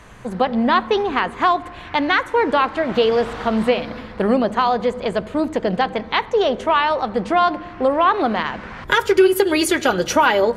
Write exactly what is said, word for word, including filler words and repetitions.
But nothing has helped, and that's where Doctor Galis comes in. The rheumatologist is approved to conduct an F D A trial of the drug leronlimab. After doing some research on the trial,